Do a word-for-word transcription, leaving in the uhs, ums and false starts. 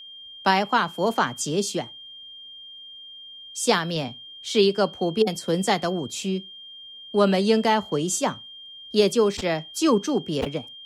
白话佛法节选。下面是一个普遍存在的误区，我们应该回向，也就是救助别人。